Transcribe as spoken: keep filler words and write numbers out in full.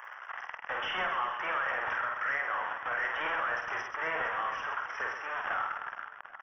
Ĉiam maltima entrepreno, reĝino estis tre malsukcesinta.